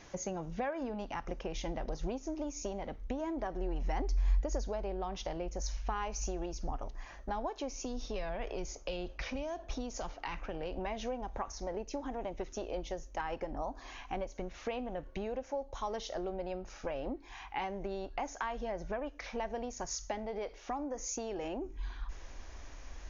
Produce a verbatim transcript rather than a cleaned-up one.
A very unique application that was recently seen at a B M W event. This is where they launched their latest five series model. Now what you see here is a clear piece of acrylic measuring approximately two hundred fifty inches diagonal, and it's been framed in a beautiful polished aluminum frame, and the S I here has very cleverly suspended it from the ceiling